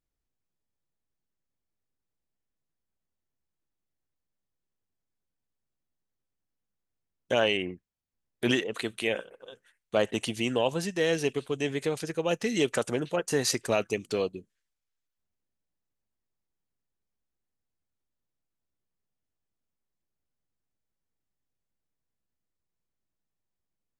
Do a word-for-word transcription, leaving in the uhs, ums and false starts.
Aí, ele, é porque, porque vai ter que vir novas ideias aí pra poder ver o que vai fazer com a bateria, porque ela também não pode ser reciclada o tempo todo.